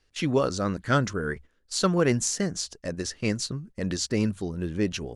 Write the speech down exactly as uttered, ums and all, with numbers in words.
She was, on the contrary, somewhat incensed at this handsome and disdainful individual,